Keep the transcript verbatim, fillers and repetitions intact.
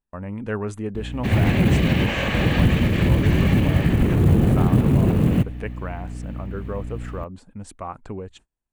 morning, there was the additional fact that found among the thick grass and undergrowth of shrubs in a spot to which